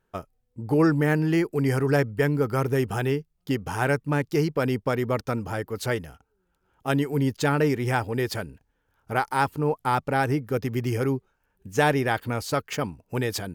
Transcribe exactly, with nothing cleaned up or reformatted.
गोल्डम्यानले उनीहरूलाई व्यङ्ग्य गर्दै भने कि भारतमा केही पनि परिवर्तन भएको छैन अनि उनी चाँडै रिहा हुनेछन् र आफ्नो आपराधिक गतिविधिहरू जारी राख्न सक्षम हुनेछन्।